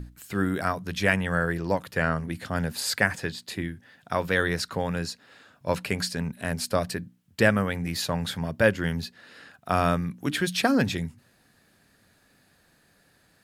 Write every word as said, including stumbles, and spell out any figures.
throughout the January lockdown, we kind of scattered to our various corners of Kingston and started demoing these songs from our bedrooms, um, which was challenging.